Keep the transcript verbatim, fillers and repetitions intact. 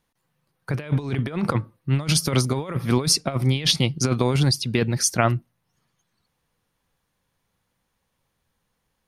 Когда я был ребенком, множество разговоров велось о внешней задолженности бедных стран.